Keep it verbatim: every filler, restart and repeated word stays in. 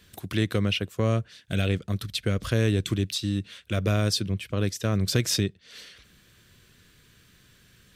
couplé comme à chaque fois. Elle arrive un tout petit peu après. Il y a tous les petits, la basse dont tu parlais, et cetera. Donc c'est vrai que c'est